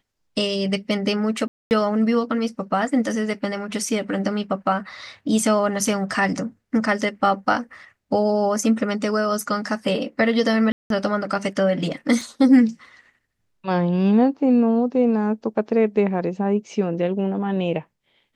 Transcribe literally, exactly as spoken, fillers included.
Eh, depende mucho. Yo aún vivo con mis papás, entonces depende mucho si de pronto mi papá hizo, no sé, un caldo, un caldo de papa o simplemente huevos con café, pero yo también me estoy tomando café todo el día. Imagínate, no, de nada, toca tre- dejar esa adicción de alguna manera.